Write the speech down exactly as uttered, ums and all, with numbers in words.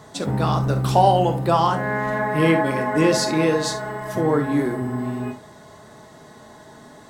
of God, the call of God, amen, this is for you.